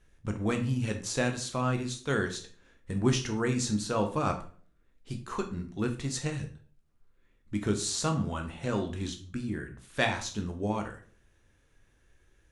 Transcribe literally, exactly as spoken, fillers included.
But when he had satisfied his thirst and wished to raise himself up, he couldn't lift his head, because someone held his beard fast in the water.